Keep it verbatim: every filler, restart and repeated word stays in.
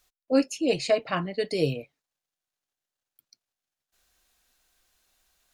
Wyt ti eisiau paned o de?